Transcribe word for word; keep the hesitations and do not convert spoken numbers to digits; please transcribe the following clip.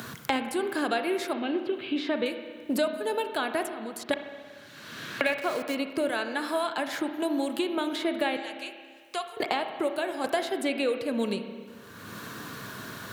একজন খাবারের সমালোচক হিসাবে যখন আমার কাঁটা চামচটা রাখা অতিরিক্ত রান্না হওয়া আর শুকনো মুরগির মাংসের গায়ে লাগে, তখন এক প্রকার হতাশা জেগে ওঠে মনে।